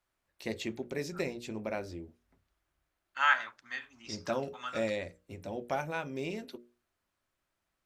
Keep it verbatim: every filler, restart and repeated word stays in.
que é tipo o presidente no Brasil. Ah, é o primeiro-ministro, então que Então, comanda tudo. é, então o parlamento